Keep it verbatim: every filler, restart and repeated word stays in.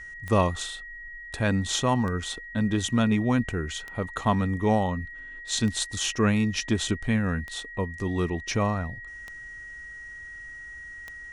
Thus, ten summers and as many winters have come and gone since the strange disappearance of the little child.